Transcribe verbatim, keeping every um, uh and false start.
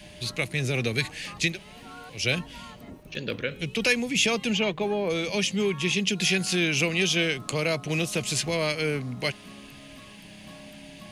Spraw Międzynarodowych. Dzień dobry. Dzień dobry. Tutaj mówi się o tym, że około osiem do dziesięciu tysięcy żołnierzy Korea Północna przysłała